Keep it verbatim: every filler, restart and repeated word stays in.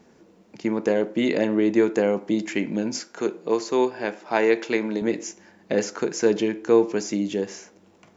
Chemotherapy and radiotherapy treatments could also have higher claim limits, as could surgical procedures.